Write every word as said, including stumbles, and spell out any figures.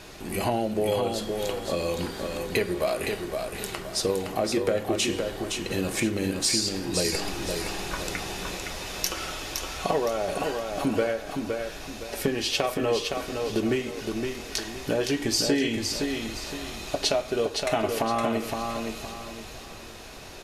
your homeboys, um, um, everybody, everybody. So I'll so get back with I'll you back with you in a few minutes, a few minutes later. later. All right, all right. I'm back. I'm back. Finished chopping up, chopping up the meat. The meat. Now, as you can see, I chopped it up kind of finely.